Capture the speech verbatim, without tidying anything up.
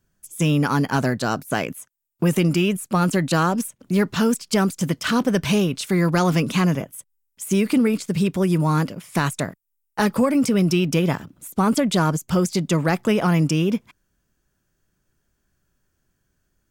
Seen on other job sites. With Indeed's sponsored jobs, your post jumps to the top of the page for your relevant candidates, so you can reach the people you want faster. According to Indeed data, sponsored jobs posted directly on Indeed